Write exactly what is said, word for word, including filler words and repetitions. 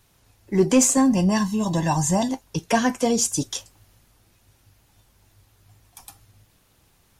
Le dessin des nervures de leurs ailes est caractéristique.